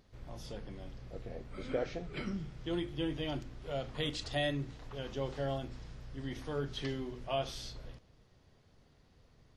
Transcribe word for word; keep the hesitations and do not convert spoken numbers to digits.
I'll second that. Okay, discussion? The only, the only thing on uh, page ten, uh, Joe Carolyn, you referred to us